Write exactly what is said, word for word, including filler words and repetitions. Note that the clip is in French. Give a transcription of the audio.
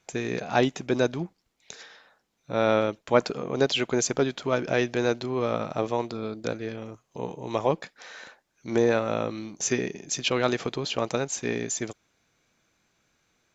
c'était Aït Benadou. Euh, pour être honnête, je connaissais pas du tout Aït Benadou euh, avant de- d'aller euh, au, au Maroc. Mais euh, c'est, si tu regardes les photos sur Internet, c'est c'est